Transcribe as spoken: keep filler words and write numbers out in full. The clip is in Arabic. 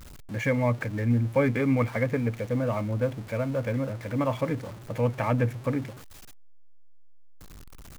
ده شيء مؤكد، لان الفايف ام والحاجات اللي بتعتمد على المودات والكلام ده بتعتمد بتعتمد على الخريطه، هتقعد تعدل في الخريطه.